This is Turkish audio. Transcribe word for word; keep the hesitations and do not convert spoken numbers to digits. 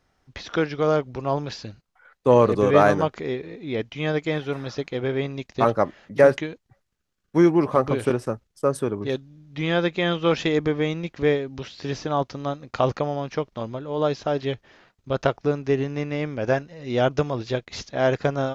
Psikolojik olarak bunalmışsın. Doğru doğru Ebeveyn aynen. olmak e, ya dünyadaki en zor meslek ebeveynliktir. Kankam gel, Çünkü buyur buyur kankam, buyur. söylesen. Sen söyle Ya buyur. dünyadaki en zor şey ebeveynlik ve bu stresin altından kalkamaman çok normal. Olay sadece bataklığın derinliğine inmeden e, yardım alacak. İşte Erkan'a